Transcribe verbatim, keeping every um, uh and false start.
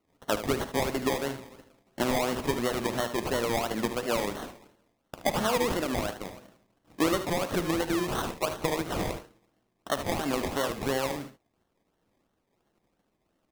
of good quality building and wanting to put together the healthy better on in different areas. Of how it is in America. Really poor communities or stories. I find those that are grown